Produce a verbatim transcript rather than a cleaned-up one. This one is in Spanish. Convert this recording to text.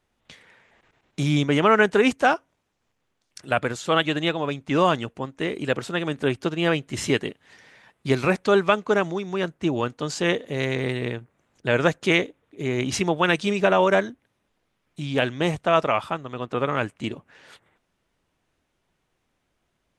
Y me llamaron a una entrevista. La persona, yo tenía como veintidós años, ponte, y la persona que me entrevistó tenía veintisiete. Y el resto del banco era muy, muy antiguo. Entonces, eh, la verdad es que eh, hicimos buena química laboral y al mes estaba trabajando, me contrataron al tiro.